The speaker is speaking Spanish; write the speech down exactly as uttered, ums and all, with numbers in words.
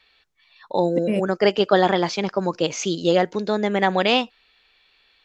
O u- Sí, uno cree que con las relaciones como que sí, llegué al punto donde me enamoré,